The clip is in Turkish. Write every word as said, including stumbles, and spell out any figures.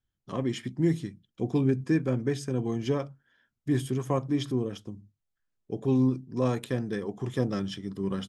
Abi iş bitmiyor ki. Okul bitti. Ben beş sene boyunca bir sürü farklı işle uğraştım. Okuldayken de okurken de aynı şekilde uğraştım.